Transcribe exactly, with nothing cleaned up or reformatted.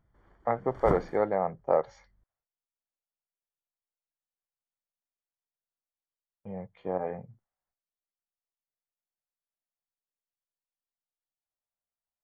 Algo parecido a levantarse. Y aquí hay